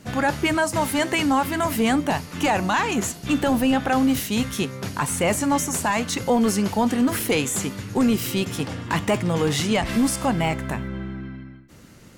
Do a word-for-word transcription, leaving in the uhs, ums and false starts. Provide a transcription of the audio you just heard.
por apenas noventa e nove reais e noventa centavos. Quer mais? Então venha para a Unifique. Acesse nosso site ou nos encontre no Face. Unifique, a tecnologia nos conecta.